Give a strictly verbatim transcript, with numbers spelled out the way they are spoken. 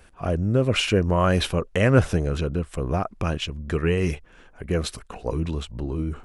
I'd never strain my eyes for anything as I did for that patch of grey against the cloudless blue.